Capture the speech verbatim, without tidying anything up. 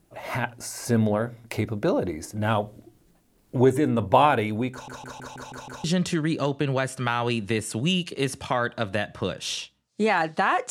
ha- similar capabilities. Now, within the body, we call... decision to reopen West Maui this week is part of that push. Yeah, that